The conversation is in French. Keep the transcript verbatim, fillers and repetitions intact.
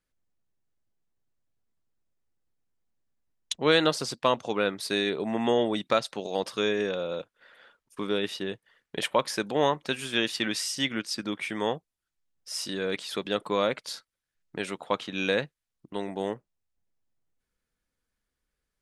Ouais, non, ça c'est pas un problème. C'est au moment où il passe pour rentrer, euh, faut vérifier. Mais je crois que c'est bon, hein. Peut-être juste vérifier le sigle de ces documents, si euh, qu'il soit bien correct. Mais je crois qu'il l'est. Donc bon.